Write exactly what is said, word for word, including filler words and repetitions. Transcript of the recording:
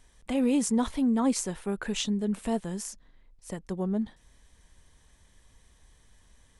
"There is nothing nicer for a cushion than feathers," said the woman.